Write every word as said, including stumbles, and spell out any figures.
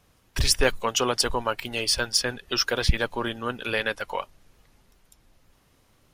Tristeak kontsolatzeko makina izan zen euskaraz irakurri nuen lehenetakoa.